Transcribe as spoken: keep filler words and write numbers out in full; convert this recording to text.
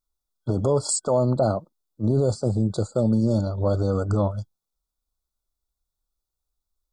They both stormed out, neither thinking to fill me in on where they were going.